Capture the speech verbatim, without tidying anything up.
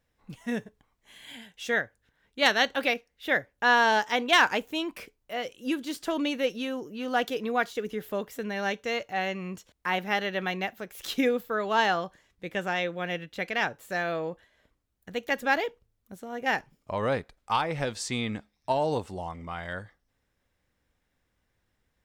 Sure. Yeah, that, okay, sure. Uh, and yeah, I think uh, you've just told me that you, you like it and you watched it with your folks and they liked it. And I've had it in my Netflix queue for a while because I wanted to check it out. So I think that's about it. That's all I got. All right. I have seen all of Longmire.